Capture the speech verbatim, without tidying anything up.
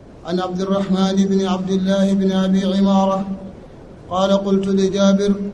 عن عبد الرحمن بن عبد الله بن أبي عمارة قال قلت لجابر